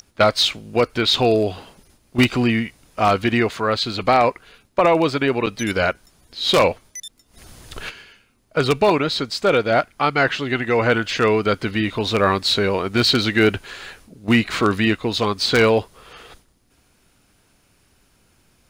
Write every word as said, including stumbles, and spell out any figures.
that's what this whole weekly uh, video for us is about, but I wasn't able to do that. So, as a bonus, instead of that, I'm actually going to go ahead and show that the vehicles that are on sale, and this is a good week for vehicles on sale.